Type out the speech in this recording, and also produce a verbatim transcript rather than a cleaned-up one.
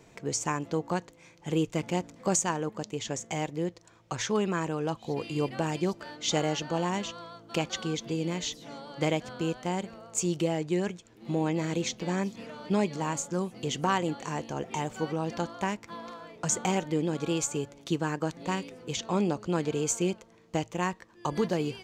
szántókat, réteket, kaszálókat és az erdőt a Solymáron lakó Jobbágyok, Seres Balázs, Kecskés Dénes, Deredy Péter, Cígel György, Molnár István, Nagy László és Bálint által elfoglaltatták, az erdő nagy részét kivágatták, és annak nagy részét Petrák, a budai